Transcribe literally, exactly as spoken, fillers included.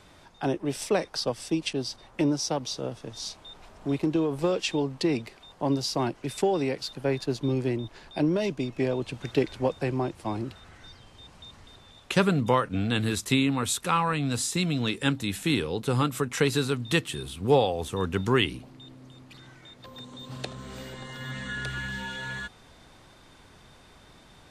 and it reflects off features in the subsurface. We can do a virtual dig on the site before the excavators move in and maybe be able to predict what they might find. Kevin Barton and his team are scouring the seemingly empty field to hunt for traces of ditches, walls, or debris.